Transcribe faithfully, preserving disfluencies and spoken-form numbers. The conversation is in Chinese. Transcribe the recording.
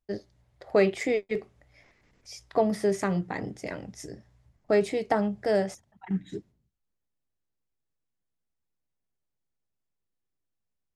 回去公司上班这样子，回去当个上班族。